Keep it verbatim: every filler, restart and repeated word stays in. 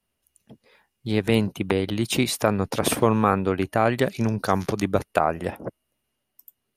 Gli eventi bellici stanno trasformando l'Italia in un campo di battaglia.